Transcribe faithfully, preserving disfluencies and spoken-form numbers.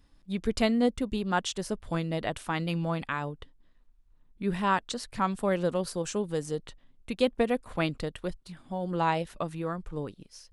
You pretended to be much disappointed at finding Moyne out. You had just come for a little social visit to get better acquainted with the home life of your employees.